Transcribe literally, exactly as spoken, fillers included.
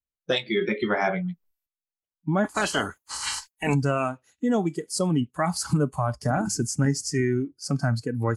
Thank you. Thank you for having me. My pleasure. And, uh, you know, we get so many props on the podcast. It's nice to sometimes get voice